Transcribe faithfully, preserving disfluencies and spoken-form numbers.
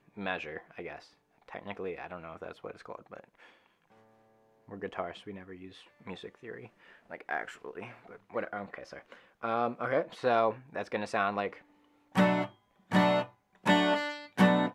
measure, I guess. Technically, I don't know if that's what it's called, but we're guitarists. We never use music theory, like actually. But whatever. Okay, sorry. Um, okay, so that's gonna sound like.